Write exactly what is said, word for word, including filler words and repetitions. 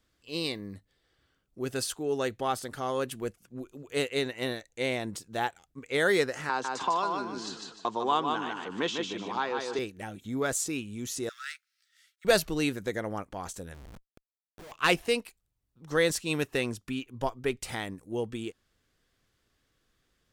in with a school like Boston College, with in, in, and that area that has, has tons, tons of alumni, alumni from Michigan, Michigan Ohio State. State, now U S C, U C L A, you best believe that they're going to want Boston in. I think, grand scheme of things, B, Big Ten will be